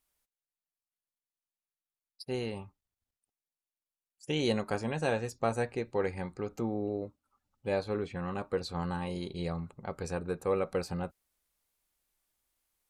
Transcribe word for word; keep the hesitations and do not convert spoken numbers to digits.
Sí, sí, en ocasiones a veces pasa que, por ejemplo, tú le das solución a una persona y, y aun- a pesar de todo la persona